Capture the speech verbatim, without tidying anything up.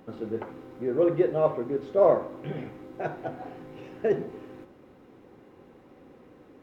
I said that you're really getting off to a good start.